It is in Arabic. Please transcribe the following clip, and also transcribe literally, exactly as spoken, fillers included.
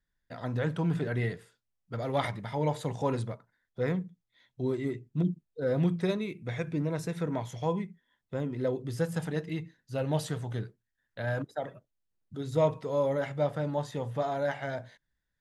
عند عيلة امي في الارياف. ببقى لوحدي، بحاول افصل خالص بقى، فاهم. ومود آه، مود تاني بحب ان انا اسافر مع صحابي، فاهم، لو بالذات سفريات ايه زي المصيف وكده. آه مثلا بالظبط، اه رايح بقى، فاهم، مصيف بقى رايح.